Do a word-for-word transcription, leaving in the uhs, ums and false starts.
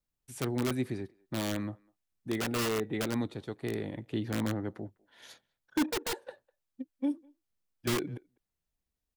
Ser jungla es difícil. No, no, no. Dígale, dígale al muchacho que, que hizo lo mejor que pudo. Yo-